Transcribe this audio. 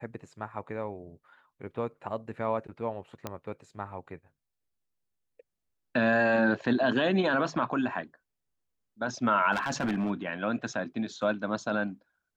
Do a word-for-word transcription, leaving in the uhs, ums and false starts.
بتحب تسمعها وكده و... واللي بتقعد تقضي فيها وقت بتبقى مبسوط لما بتقعد تسمعها وكده؟ آه في الاغاني انا بسمع كل حاجه. بسمع على حسب المود، يعني لو انت سالتني السؤال ده مثلا